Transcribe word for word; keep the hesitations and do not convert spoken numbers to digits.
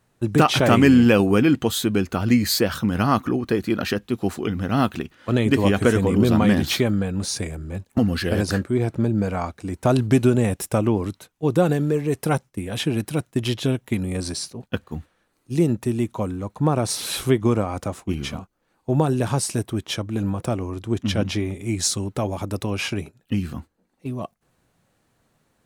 Taqta mill-ewwel il-possibilità li jseħħ miraklu u tgħid jiena xettiku fuq il-mirakli. Dik hija perikoluża ma jridx jemmen mhux se jemmen. Pereżempju wieħed mill-mirakli tal-bidunet tal-Urt u dan hemm ir-ritratti għax ir-ritratti ġiġa kienu jeżistu. Ekku. L-inti li kollok mara sfigurata f'wiċċa u malli ħaslet wiċċa bl-ilma tal-Urt wiċċa ġie qisu ta' waħda ta' għoxrin. Iva. Iva.